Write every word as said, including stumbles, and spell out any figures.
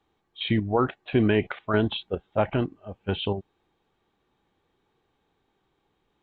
She worked to make French the second official language.